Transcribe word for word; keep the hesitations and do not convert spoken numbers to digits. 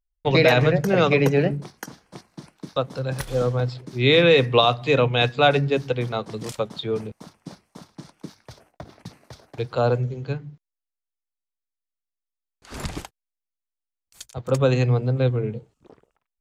match ఏ black ఇరవై మ్యాచ్లు ఆడించేస్తారు నాకు పబ్జి వాళ్ళు కారంది ఇంకా అప్పుడే పదిహేను మందిని లేపాడు